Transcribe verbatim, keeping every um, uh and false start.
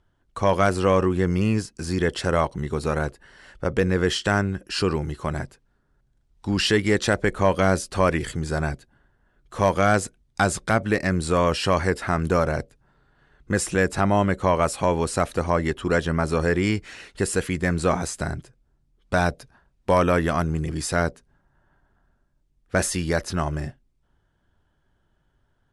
کاغذ را روی میز زیر چراغ می‌گذارد و به نوشتن شروع می‌کند. گوشه چپ کاغذ تاریخ می‌زند. کاغذ از قبل امضا شاهد هم دارد. مثل تمام کاغذها و صفحه‌های تورج مظاهری که سفید امضا هستند. بعد بالای آن می‌نویسد: وصیت‌نامه.